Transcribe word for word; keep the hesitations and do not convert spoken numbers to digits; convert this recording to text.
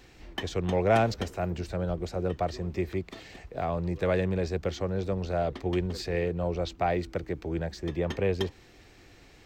que són molt grans, que estan justament al costat del parc científic, on hi treballen milers de persones, doncs, puguin ser nous espais perquè puguin accedir-hi empreses.